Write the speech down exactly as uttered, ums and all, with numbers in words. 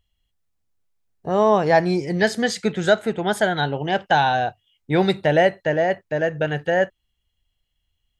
اه يعني الناس مسكت وزفتوا مثلا على الاغنيه بتاع يوم التلات تلات تلات بناتات.